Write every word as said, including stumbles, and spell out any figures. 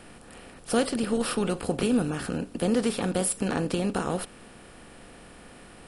Sollte die Hochschule Probleme machen, wende dich am besten an den Beauftragten